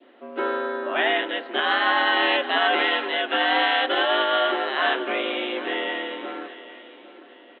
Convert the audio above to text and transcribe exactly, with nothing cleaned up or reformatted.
When it's night out in Nevada, I'm dreaming